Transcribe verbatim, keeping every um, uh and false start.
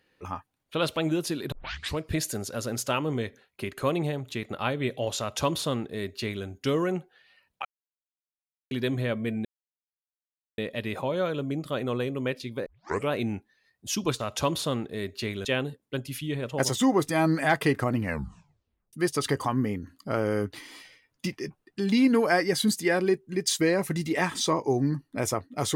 har. Så lad os springe videre til et Detroit Pistons, altså en stamme med Cade Cunningham, Jaden Ivey, Ausar Thompson, uh, Jalen Duren. I dem her, men uh, er det højere eller mindre end Orlando Magic? Hvad er der en, en superstar Thompson, uh, Jalen Stjerne blandt de fire her, tror jeg? Altså superstjernen er Cade Cunningham, hvis der skal komme en. Uh, de, lige nu er, jeg synes, de er lidt, lidt svære, fordi de er så unge. Altså, altså